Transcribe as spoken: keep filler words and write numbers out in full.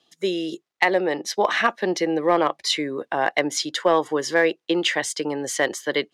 the elements, what happened in the run-up to uh, M C twelve was very interesting in the sense that it